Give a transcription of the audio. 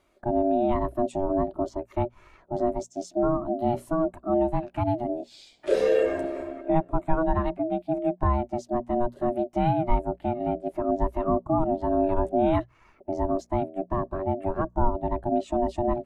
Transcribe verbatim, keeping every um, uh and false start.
L'économie à la fin du journal consacré aux investissements de Fonk en Nouvelle-Calédonie. Le procureur de la République Yves Dupas était ce matin notre invité. Il a évoqué les différentes affaires en cours, nous allons y revenir. Mais avant cela, Yves Dupas a parlé du rapport de la Commission nationale